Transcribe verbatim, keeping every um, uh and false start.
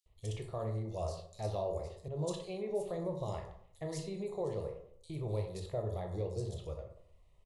Mister Carnegie was, as always, in a most amiable frame of mind, and received me cordially, even when he discovered my real business with him.